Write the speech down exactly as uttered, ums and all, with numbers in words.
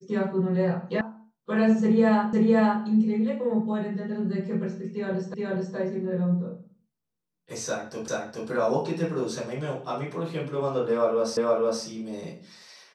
perspectiva uno le da, ¿ya? Pero eso sería, sería increíble como poder entender desde qué perspectiva lo está, lo está diciendo el autor. Exacto, exacto. Pero ¿a vos qué te produce? A mí, me, a mí por ejemplo, cuando leo algo así, algo así me,